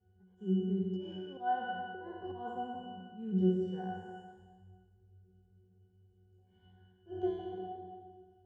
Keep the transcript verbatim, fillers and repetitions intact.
to your daily life if they're causing you distress. But then